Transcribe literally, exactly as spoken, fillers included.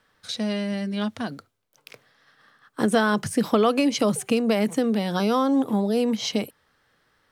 שנראה פג. אז הפסיכולוגים שעוסקים בעצם בהיריון אומרים